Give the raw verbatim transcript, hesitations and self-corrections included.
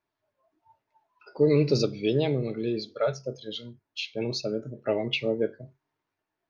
В какую минуту забвения мы могли избрать этот режим членам Совета по правам человека?